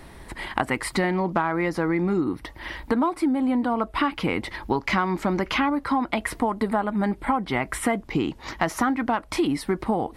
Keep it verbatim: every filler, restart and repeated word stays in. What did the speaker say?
As external barriers are removed, the multi-million dollar package will come from the CARICOM Export Development Project, C E D P, as Sandra Baptiste reports.